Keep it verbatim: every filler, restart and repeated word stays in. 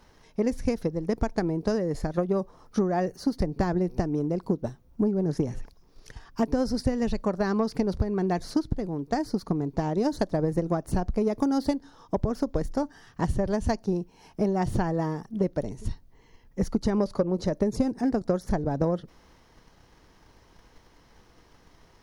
Él es jefe del Departamento de Desarrollo Rural Sustentable también del CUTBA. Muy buenos días. A todos ustedes les recordamos que nos pueden mandar sus preguntas, sus comentarios a través del WhatsApp que ya conocen o, por supuesto, hacerlas aquí en la sala de prensa. Escuchamos con mucha atención al doctor Salvador